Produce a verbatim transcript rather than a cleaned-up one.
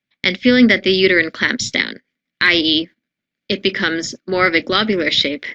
and feeling that the uterine clamps down, that is, it becomes more of a globular shape